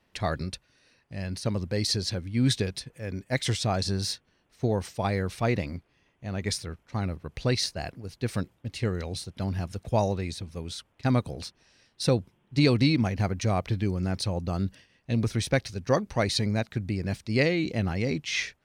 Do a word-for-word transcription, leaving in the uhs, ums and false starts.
retardant, and some of the bases have used it in exercises for firefighting. And I guess they're trying to replace that with different materials that don't have the qualities of those chemicals. So D O D might have a job to do when that's all done. And with respect to the drug pricing, that could be an F D A, N I H,